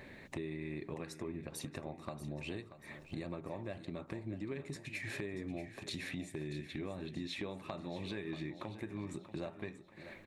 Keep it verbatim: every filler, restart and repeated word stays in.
t'es au resto universitaire en train de manger, il y a ma grand-mère qui m'appelle, qui me dit ouais, qu'est-ce que tu fais mon petit-fils? Et tu vois, je dis je suis en train de manger et j'ai complètement zappé.